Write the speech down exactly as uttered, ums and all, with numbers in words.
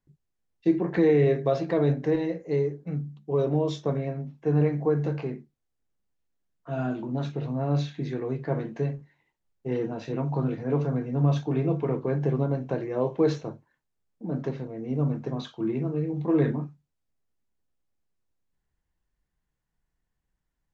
Sí, porque básicamente eh, mm, podemos también tener en cuenta que algunas personas fisiológicamente eh, nacieron con el género femenino masculino, pero pueden tener una mentalidad opuesta, mente femenino, mente masculina, no hay ningún problema.